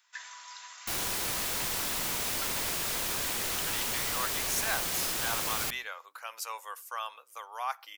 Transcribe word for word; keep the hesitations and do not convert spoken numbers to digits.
New York accepts Adam Ottavino, who comes over from the Rockies.